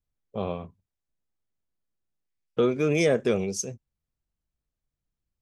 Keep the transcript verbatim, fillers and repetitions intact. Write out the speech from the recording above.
Ờ, tôi cứ nghĩ là tưởng sẽ